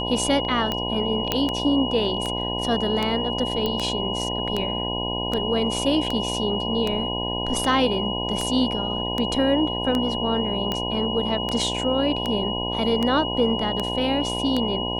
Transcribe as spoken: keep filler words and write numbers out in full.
He set out, and in eighteen days saw the land of the Phaeacians appear. But when safety seemed near, Poseidon, the sea god, returned from his wanderings and would have destroyed him had it not been that a fair sea nymph